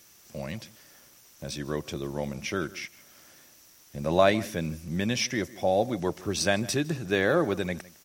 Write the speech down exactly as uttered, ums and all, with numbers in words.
point, as he wrote to the Roman church. In the life and ministry of Paul, we were presented there with an